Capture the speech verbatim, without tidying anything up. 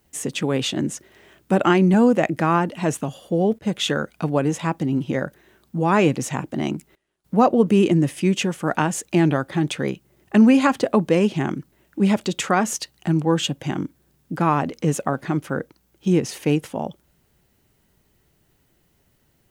situations. But I know that God has the whole picture of what is happening here, why it is happening, what will be in the future for us and our country. And we have to obey Him. We have to trust and worship Him. God is our comfort. He is faithful.